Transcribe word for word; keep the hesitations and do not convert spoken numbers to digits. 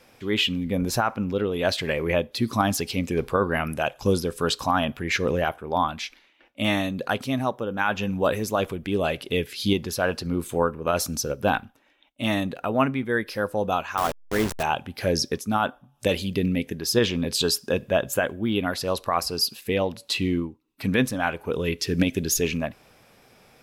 situation. Again, this happened literally yesterday. We had two clients that came through the program that closed their first client pretty shortly after launch. And I can't help but imagine what his life would be like if he had decided to move forward with us instead of them. And I want to be very careful about how I phrase that, because it's not that he didn't make the decision. It's just that that's that we in our sales process failed to convince him adequately to make the decision that